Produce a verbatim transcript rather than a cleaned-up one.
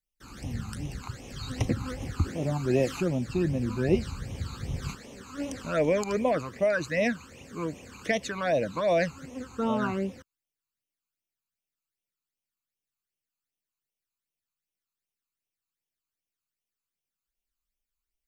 Got on without killing too many bees. Oh well, we might as well close now. We'll catch you later. Bye. Bye.